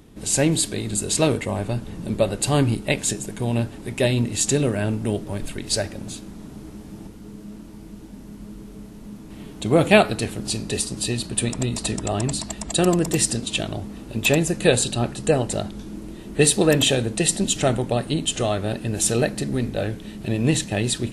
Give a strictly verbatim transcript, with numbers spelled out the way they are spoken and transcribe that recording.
the same speed as the slower driver, and by the time he exits the corner the gain is still around zero point three seconds. To work out the difference in distances between these two lines, turn on the distance channel and change the cursor type to delta. This will then show the distance travelled by each driver in the selected window, and in this case we